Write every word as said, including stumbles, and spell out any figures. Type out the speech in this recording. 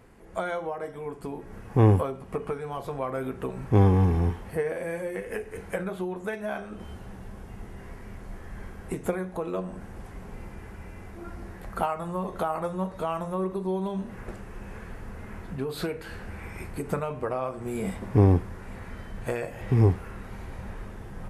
വാടക കൊടുത്തു, പ്രതിമാസം വാടക കിട്ടും. എൻ്റെ സുഹൃത്തെ, ഞാൻ ഇത്രയും കൊല്ലം കാണുന്നു കാണുന്നു കാണുന്നവർക്ക് തോന്നും ജോസേട്ട് കിतना बड़ा आदमी है.